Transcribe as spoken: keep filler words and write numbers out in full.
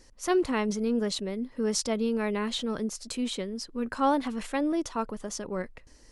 Sometimes an Englishman who is studying our national institutions would call and have a friendly talk with us at work.